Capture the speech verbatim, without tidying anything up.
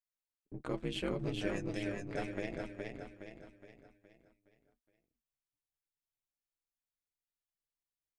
Un coffee shop donde venden café, café, café, café, café.